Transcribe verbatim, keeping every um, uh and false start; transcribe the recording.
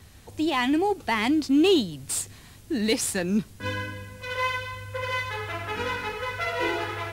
the animal band needs. Listen.